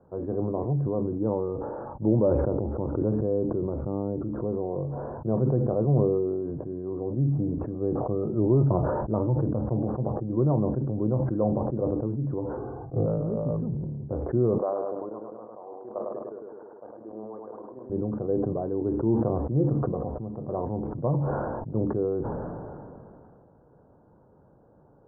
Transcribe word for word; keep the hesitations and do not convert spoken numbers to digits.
à gérer mon argent, tu vois, à me dire euh, bon bah je fais attention à ce que j'achète, machin et tout, tu vois, genre euh... mais en fait t'as raison, euh, aujourd'hui si tu veux être heureux, enfin l'argent c'est pas cent pour cent partie du bonheur, mais en fait ton bonheur tu l'as en partie grâce à ça aussi, tu vois, euh, parce que bah ton bonheur ok bah peut-être passer des moments avec ta copine, mais donc ça va être bah, aller au resto, faire un ciné, parce que bah forcément si t'as pas l'argent tu peux pas, donc euh,